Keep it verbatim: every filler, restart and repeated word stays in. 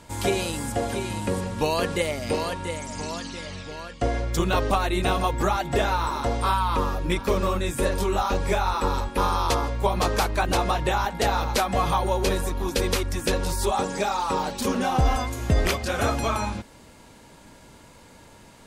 King, King, Bode, Bode, Bode. Tuna party na mabrada, ah, mikononi zetu laga, ah, kwa makaka na madada, kama hawawezi kuzimiti zetu swaga. Tuna Doctor Rapa